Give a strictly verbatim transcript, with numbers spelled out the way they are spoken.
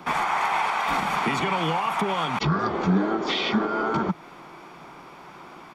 He's going to loft one.